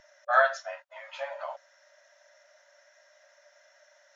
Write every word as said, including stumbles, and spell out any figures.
Birds make new jingle.